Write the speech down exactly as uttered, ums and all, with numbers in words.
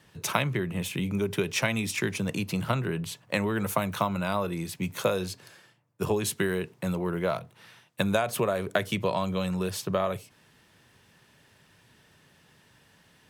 time period in history. You can go to a Chinese church in the eighteen hundreds, and we're going to find commonalities because the Holy Spirit and the Word of God. And that's what I, I keep an ongoing list about.